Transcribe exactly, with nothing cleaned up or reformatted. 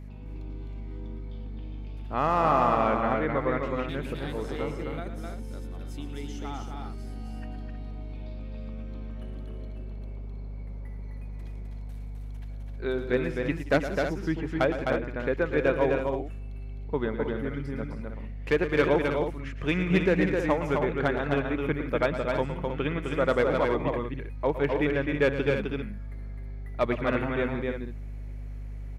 Ah, da haben wir aber ganz schön schnell vertraut, oder? Das macht ziemlich Schaden. Äh, wenn es jetzt das ist, wofür ich es halte, dann klettern wir darauf. Oh, wir haben gar nicht mehr Münzen davon. Klettern wir darauf und springen hinter den Zaun, weil wir keinen anderen Weg finden, um da reinzukommen. Bringen uns zwar dabei um, aber auferstehen dann wieder drin. Aber ich meine, dann haben wir